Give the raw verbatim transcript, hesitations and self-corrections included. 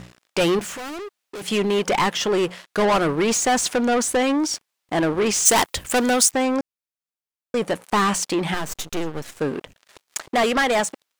abstain from, if you need to actually go on a recess from those things and a reset from those things, I believe that fasting has to do with food. Now, you might ask me,